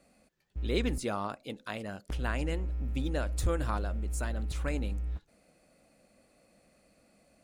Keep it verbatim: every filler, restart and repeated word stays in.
Lebensjahr in einer kleinen Wiener Turnhalle mit seinem Training.